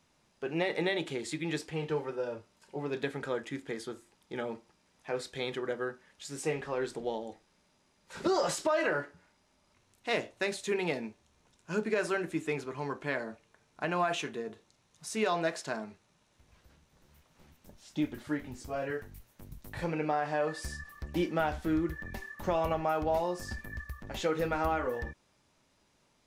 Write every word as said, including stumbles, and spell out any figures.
But in, in any case, you can just paint over the over the different colored toothpaste with, you know, house paint or whatever, just the same color as the wall. Ugh, a spider! Hey, thanks for tuning in. I hope you guys learned a few things about home repair. I know I sure did. I'll see y'all next time. That stupid freaking spider. Coming to my house, eating my food, crawling on my walls. I showed him how I roll.